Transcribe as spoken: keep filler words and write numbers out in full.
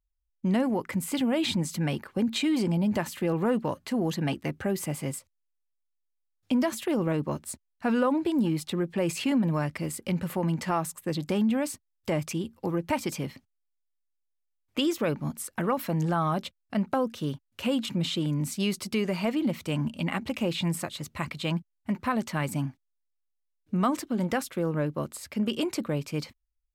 Know what considerations to make when choosing an industrial robot to automate their processes. Industrial robots have long been used to replace human workers in performing tasks that are dangerous, dirty, or repetitive. These robots are often large and bulky, caged machines used to do the heavy lifting in applications such as packaging and palletizing. Multiple industrial robots can be integrated